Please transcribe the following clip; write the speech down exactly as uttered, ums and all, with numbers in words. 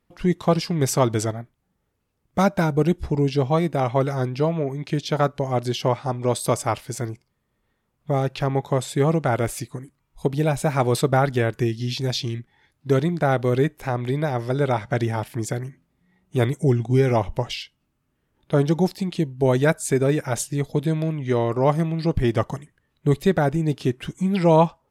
توی کارشون مثال بزنن. بعد درباره پروژه های در حال انجام و اینکه چقدر با ارزش ها همراستا حرف بزنید و کم و کاستی ها رو بررسی کنید. خب یه لحظه حواسا برگرده، گیج نشیم. داریم درباره تمرین اول رهبری حرف میزنیم، یعنی الگوی راه باش. تا اینجا گفتیم که باید صدای اصلی خودمون یا راهمون رو پیدا کنیم. نکته بعدی اینه که تو این راه